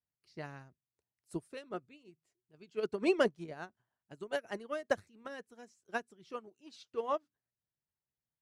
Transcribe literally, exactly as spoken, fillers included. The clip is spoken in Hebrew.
כשהצופה מביט, דוד שואל אותו מי מגיע, אז הוא אומר, אני רואה את אחימץ רץ, רץ ראשון, הוא איש טוב,